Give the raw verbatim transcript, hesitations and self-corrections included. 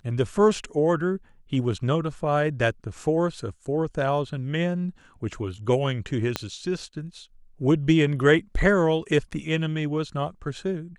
In the first order, he was notified that the force of four thousand men, which was going to his assistance, would be in great peril if the enemy was not pursued.